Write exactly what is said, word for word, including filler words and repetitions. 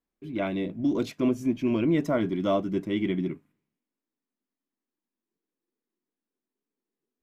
Yani bu açıklama sizin için umarım yeterlidir. Daha da detaya girebilirim.